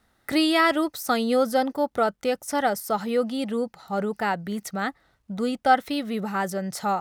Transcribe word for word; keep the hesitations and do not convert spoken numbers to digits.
क्रियारूप संयोजनको प्रत्यक्ष र सहयोगी रूपहरूका बिचमा दुईतर्फी विभाजन छ।